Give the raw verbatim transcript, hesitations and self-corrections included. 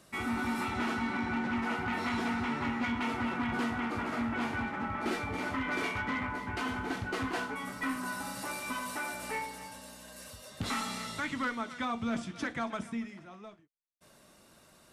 Thank you very much. God bless you. Check out my C Ds. I love you.